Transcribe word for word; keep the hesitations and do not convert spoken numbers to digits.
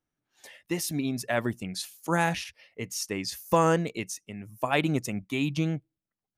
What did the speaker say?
This means everything's fresh, it stays fun, it's inviting, it's engaging.